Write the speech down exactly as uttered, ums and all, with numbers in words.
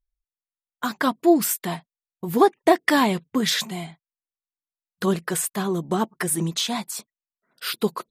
А капуста вот такая пышная. Только стала бабка замечать, что